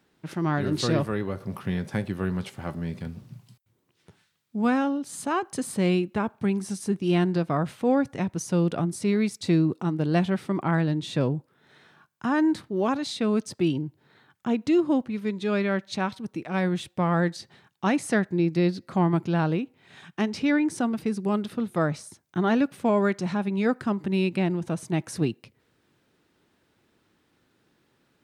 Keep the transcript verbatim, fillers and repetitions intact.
from Ireland You're very, show. very welcome, Karina. Thank you very much for having me again. Well, sad to say, that brings us to the end of our fourth episode on Series two on the Letter from Ireland show. And what a show it's been. I do hope you've enjoyed our chat with the Irish bard. I certainly did, Cormac Lally, and hearing some of his wonderful verse. And I look forward to having your company again with us next week.